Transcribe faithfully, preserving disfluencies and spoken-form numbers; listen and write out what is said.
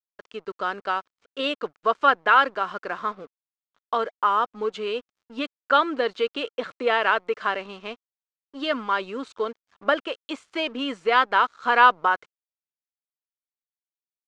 کی دکان کا ایک وفادار گاہک رہا ہوں اور آپ مجھے یہ کم درجے کے اختیارات دکھا رہے ہیں۔ یہ مایوس کن بلکہ اس سے بھی زیادہ خراب بات ہے۔